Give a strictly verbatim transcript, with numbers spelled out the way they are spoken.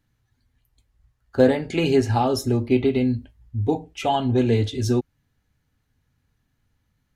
Currently his house located in Bukchon village is open.